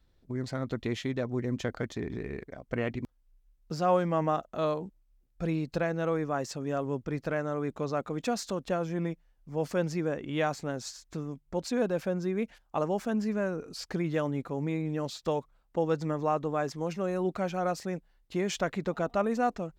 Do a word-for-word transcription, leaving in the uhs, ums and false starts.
Budem sa na to tešiť a budem čakať a prijať. Zaujíma ma uh, pri trénerovi Vajsovi alebo pri trénerovi Kozákovi. Často ťažili v ofenzíve, jasné, z poctivé defenzívy, ale v ofenzíve z krídelníkov, Míňo Stoch, povedzme Vlado Vajs, možno je Lukáš Haraslín tiež takýto katalizátor?